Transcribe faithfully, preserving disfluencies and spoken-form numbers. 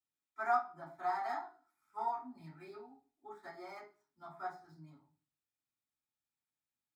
Prop de frare, forn ni riu, ocellet, no faces niu.